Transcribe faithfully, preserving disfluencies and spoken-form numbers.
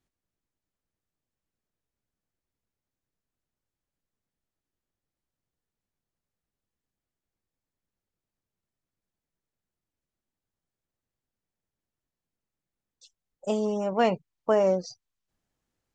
Eh, bueno, pues